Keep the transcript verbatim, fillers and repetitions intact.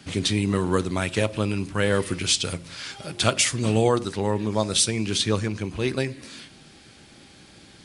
Continue to remember Brother Mike Eplin in prayer for just a, a touch from the Lord, that the Lord will move on the scene, just heal him completely.